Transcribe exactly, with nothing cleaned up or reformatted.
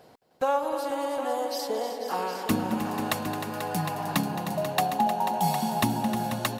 Those innocent eyes.